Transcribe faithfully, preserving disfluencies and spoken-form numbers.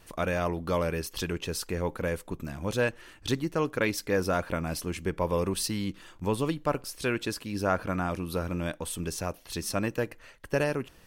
V areálu Galerie Středočeského kraje v Kutné Hoře ředitel krajské záchranné služby Pavel Rusý. Vozový park středočeských záchranářů zahrnuje osmdesát tři sanitek, které